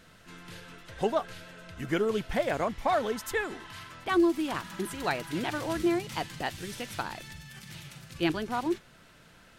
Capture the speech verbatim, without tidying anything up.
Hold up. You get early payout on parlays, too. Download the app and see why it's never ordinary at Bet three sixty-five. Gambling problem?